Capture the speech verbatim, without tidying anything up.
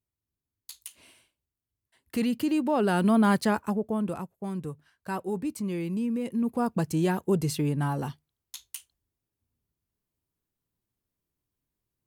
Kirikiri bọọlụ anọ na-acha akwụkwọ ndụ akwụkwọ ndụ ka Obi tinyere n'ime nnukwu akpati ya o desịrị n'ala.